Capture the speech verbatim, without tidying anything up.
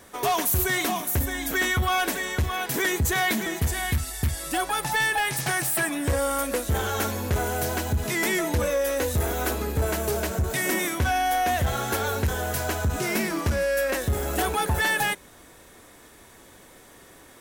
O C, B one, P J, they were feeling special younger. Iwe, Iwe, Iwe, they were feeling.